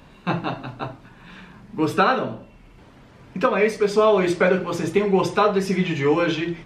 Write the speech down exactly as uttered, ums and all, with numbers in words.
Gostaram? Então é isso, pessoal, eu espero que vocês tenham gostado desse vídeo de hoje.